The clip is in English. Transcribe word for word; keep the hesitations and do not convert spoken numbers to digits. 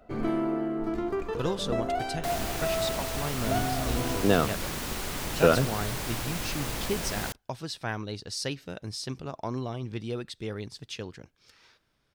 but also want to protect the precious offline moments they enjoy no. together. That's Should why the YouTube Kids app offers families a safer and simpler online video experience for children.